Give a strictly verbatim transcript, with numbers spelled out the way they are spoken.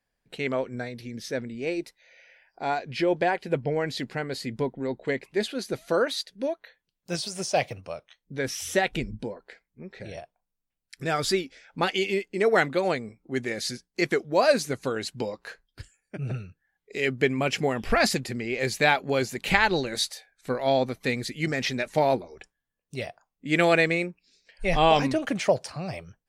Came out in nineteen seventy-eight. Uh, Joe, back to the Bourne Supremacy book real quick. This was the first book? This was the second book. The second book. Okay. Yeah. Now, see, my you know where I'm going with this is if it was the first book, mm-hmm. it would have been much more impressive to me, as that was the catalyst for all the things that you mentioned that followed. Yeah. You know what I mean? Yeah. Um, well, I don't control time.